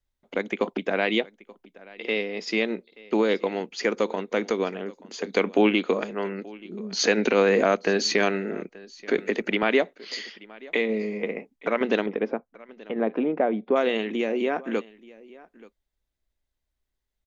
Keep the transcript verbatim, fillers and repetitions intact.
práctica hospitalaria. Eh, si bien tuve como cierto contacto con el sector público en un centro de atención primaria, eh, realmente no me interesa. En la clínica habitual, en el día a día, lo